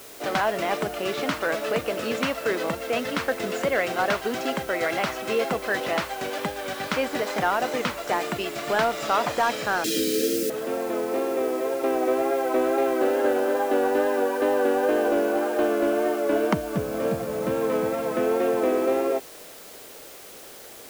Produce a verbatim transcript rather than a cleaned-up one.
Fill out an application for a quick and easy approval. Thank you for considering Auto Boutique for your next vehicle purchase. Visit us at auto boutique dot b twelve soft dot com.